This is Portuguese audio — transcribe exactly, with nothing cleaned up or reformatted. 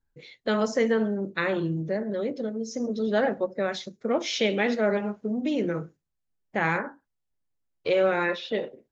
Então, você ainda não, ainda não entrou nesse mundo dos dorama, porque eu acho crochê mais dorama combinam, tá? Eu acho.